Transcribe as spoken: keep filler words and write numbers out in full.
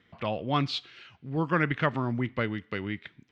all at once. We're going to be covering them week by week by week.